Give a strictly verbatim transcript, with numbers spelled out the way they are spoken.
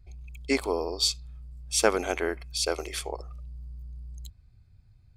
equals seven hundred seventy-four.